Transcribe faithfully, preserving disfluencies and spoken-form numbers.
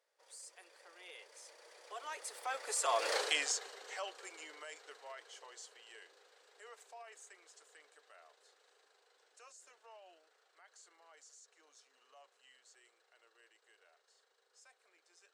And careers. What I'd like to focus on is helping you make the right choice for you. Here are five things to think about. Does the role maximise the skills you love using and are really good at? Secondly, does it